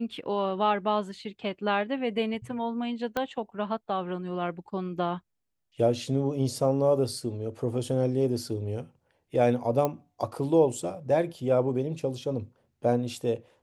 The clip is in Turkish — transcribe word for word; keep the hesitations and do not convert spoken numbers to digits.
o var bazı şirketlerde ve denetim olmayınca da çok rahat davranıyorlar bu konuda. Ya şimdi bu insanlığa da sığmıyor, profesyonelliğe de sığmıyor. Yani adam akıllı olsa der ki ya bu benim çalışanım. Ben işte